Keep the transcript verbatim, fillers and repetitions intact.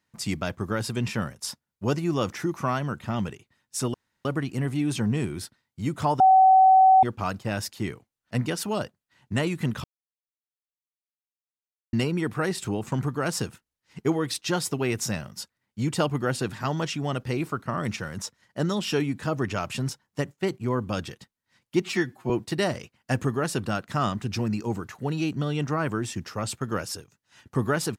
To you by Progressive Insurance. Whether you love true crime or comedy, celebrity interviews or news, you call the your podcast queue. And guess what? Now you can call Name Your Price tool from Progressive. It works just the way it sounds. You tell Progressive how much you want to pay for car insurance, and they'll show you coverage options that fit your budget. Get your quote today at Progressive dot com to join the over twenty-eight million drivers who trust Progressive. Progressive